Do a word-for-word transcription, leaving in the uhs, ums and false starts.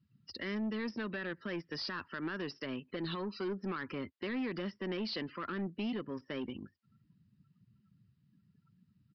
And there's no better place to shop for Mother's Day than Whole Foods Market. They're your destination for unbeatable savings.